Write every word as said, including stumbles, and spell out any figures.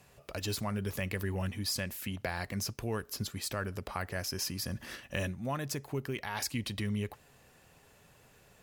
I just wanted to thank everyone who sent feedback and support since we started the podcast this season, and wanted to quickly ask you to do me a